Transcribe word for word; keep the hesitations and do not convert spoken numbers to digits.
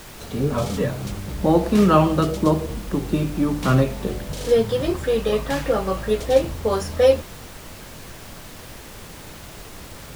Stay up there. Working round the clock to keep you connected. We are giving free data to our prepaid, postpaid